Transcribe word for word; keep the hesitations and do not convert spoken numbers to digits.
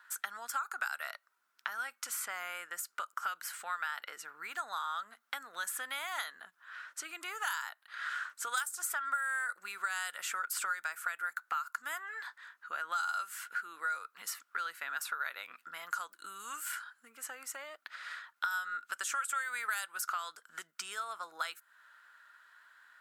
and we'll talk about it. I like to say this book club's format is read along and listen in. So you can do that. So last December, we read a short story by Fredrik Backman, who I love, who wrote, he's really famous for writing A Man Called Ove, I think is how you say it. Um, but the short story we read was called The Deal of a Life.